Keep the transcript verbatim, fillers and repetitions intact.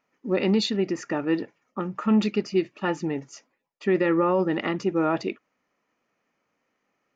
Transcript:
were initially discovered on conjugative plasmids through their role in antibiotic